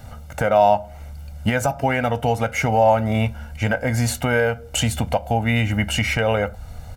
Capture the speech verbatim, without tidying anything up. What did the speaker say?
která je zapojena do toho zlepšování, že neexistuje přístup takový, že by přišel